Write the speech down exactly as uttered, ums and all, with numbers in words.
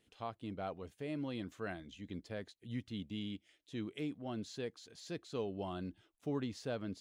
talking about with family and friends. You can text U T D to eight one six, six oh one, four seven